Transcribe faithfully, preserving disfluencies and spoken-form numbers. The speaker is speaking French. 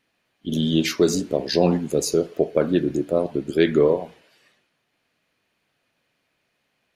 Il y est choisi par Jean-Luc Vasseur pour pallier le départ de Gregor.